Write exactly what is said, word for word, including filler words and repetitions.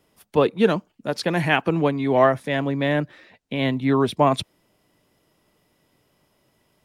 But, you know, that's going to happen when you are a family man and you're responsible